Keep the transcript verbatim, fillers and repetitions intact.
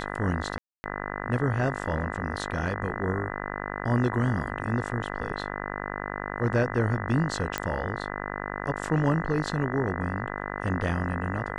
for instance, never have fallen from the sky but were on the ground in the first place, or that there have been such falls, up from one place in a whirlwind and down in another.